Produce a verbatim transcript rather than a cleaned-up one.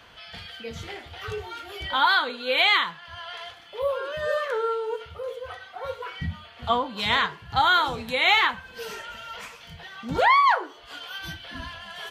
Yes, sir. Oh, yeah. Oh, yeah. Oh, yeah. Woo!